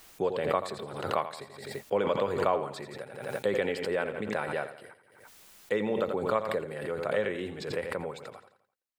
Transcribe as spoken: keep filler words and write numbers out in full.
vuoteen kaksituhattakaksi olivat ohi kauan sitten, eikä niistä jäänyt mitään jälkiä. Ei muuta kuin katkelmia, joita eri ihmiset ehkä muistavat.